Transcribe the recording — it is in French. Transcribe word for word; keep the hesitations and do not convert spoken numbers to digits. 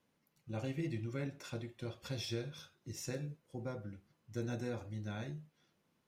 L'arrivée du nouvel traducteur Presger et celle, probable, d'Anader Minaey,